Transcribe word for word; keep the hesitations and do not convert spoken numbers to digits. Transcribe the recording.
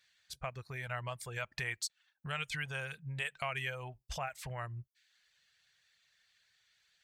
publicly in our monthly updates. Run it through the Knit Audio platform.